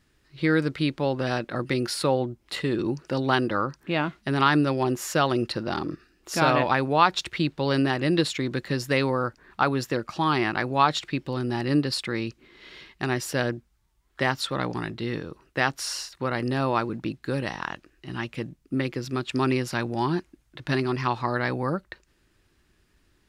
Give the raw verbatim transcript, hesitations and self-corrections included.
Here are the people that are being sold to, the lender. Yeah. And then I'm the one selling to them. Got so it. I watched people in that industry because they were, I was their client. I watched people in that industry and I said, that's what I want to do. That's what I know I would be good at. And I could make as much money as I want, depending on how hard I worked.